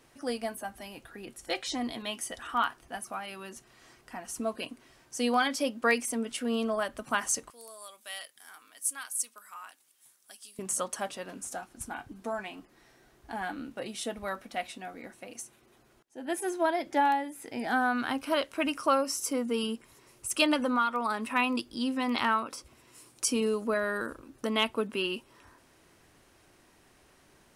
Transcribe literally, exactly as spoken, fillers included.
against something, it creates friction, it makes it hot. That's why it was kind of smoking. So you want to take breaks in between to let the plastic cool a little bit. Um, it's not super hot. Like, you can still touch it and stuff. It's not burning. Um, but you should wear protection over your face. So this is what it does. Um, I cut it pretty close to the skin of the model. I'm trying to even out to where the neck would be.